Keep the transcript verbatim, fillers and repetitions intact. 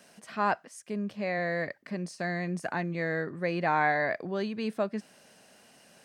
top skincare concerns on your radar, will you be focused